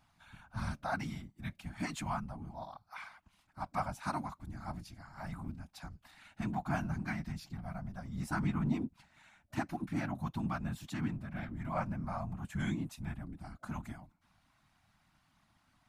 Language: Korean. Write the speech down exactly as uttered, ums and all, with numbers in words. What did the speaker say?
아, 딸이 이렇게 회 좋아한다고요. 아, 아빠가 사러 갔군요. 아버지가. 아이고, 나 참 행복한 한가위 되시길 바랍니다. 이삼일오 님, 태풍 피해로 고통받는 수재민들을 위로하는 마음으로 조용히 지내렵니다. 그러게요.